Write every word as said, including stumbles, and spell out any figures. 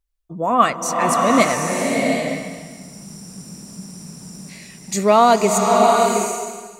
want as women. Drug is